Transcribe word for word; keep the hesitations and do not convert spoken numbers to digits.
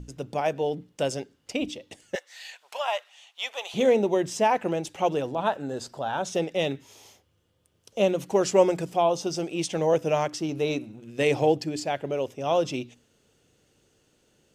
the Bible doesn't teach it. But you've been hearing the word sacraments probably a lot in this class, and and and of course Roman Catholicism, Eastern Orthodoxy, they they hold to a sacramental theology.